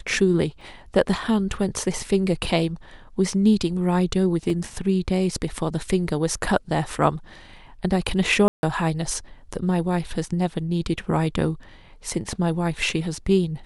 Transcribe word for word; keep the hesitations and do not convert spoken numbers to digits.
Truly, that the hand whence this finger came was kneading rye dough within three days before the finger was cut therefrom, and I can assure your highness that my wife has never kneaded rye dough since my wife she has been.